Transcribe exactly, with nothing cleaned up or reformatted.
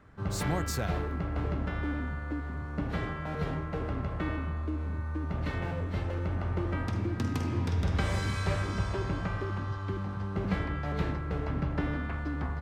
Smart Sound.